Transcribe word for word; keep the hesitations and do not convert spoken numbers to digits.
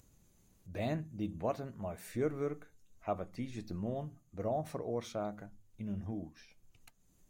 Bern dy't boarten mei fjurwurk hawwe tiisdeitemoarn brân feroarsake yn in hûs.